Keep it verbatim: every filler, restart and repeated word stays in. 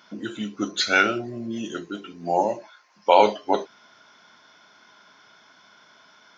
If you could tell me a bit more about what